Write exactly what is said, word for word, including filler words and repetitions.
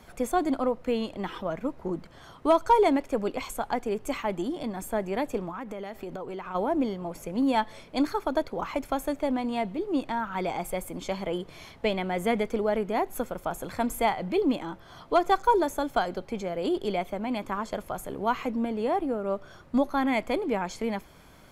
اقتصاد أوروبي نحو الركود. وقال مكتب الإحصاءات الاتحادي إن الصادرات المعدلة في ضوء العوامل الموسمية انخفضت واحد فاصلة ثمانية بالمئة على أساس شهري، بينما زادت الواردات صفر فاصلة خمسة بالمئة، وتقلص الفائض التجاري إلى ثمانية عشر فاصلة واحد مليار يورو مقارنة بعشرين